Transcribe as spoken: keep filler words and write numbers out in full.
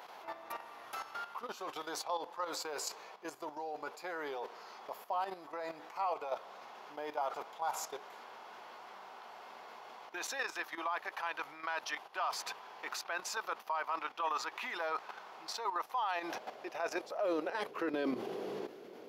Crucial to this whole process is the raw material, the fine-grained powder made out of plastic. This is, if you like, a kind of magic dust, expensive at five hundred dollars a kilo, and so refined it has its own acronym.